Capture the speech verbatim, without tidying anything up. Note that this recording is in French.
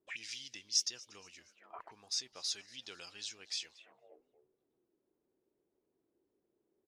suivi des mystères glorieux, à commencer par celui de la résurrection.